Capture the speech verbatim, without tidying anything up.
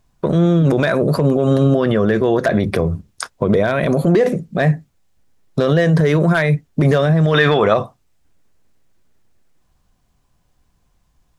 Cũng bố mẹ cũng không có mua nhiều Lego, tại vì kiểu hồi bé em cũng không biết đấy, lớn lên thấy cũng hay. Bình thường em hay mua Lego ở đâu?